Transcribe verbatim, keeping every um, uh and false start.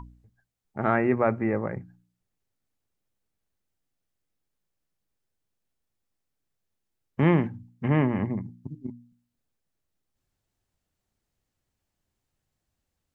हाँ ये बात भी है भाई। हम्म हम्म हम्म, हम्म।